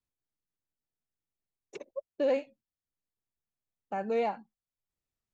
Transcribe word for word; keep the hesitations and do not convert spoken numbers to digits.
对，答对啊。